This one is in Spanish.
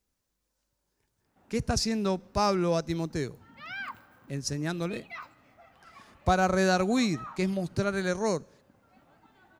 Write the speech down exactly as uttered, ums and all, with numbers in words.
¿Qué está haciendo Pablo a Timoteo? Enseñándole. Para redarguir, que es mostrar el error.